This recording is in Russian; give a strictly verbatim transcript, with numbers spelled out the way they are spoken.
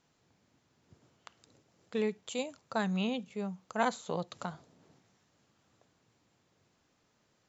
включи комедию красотка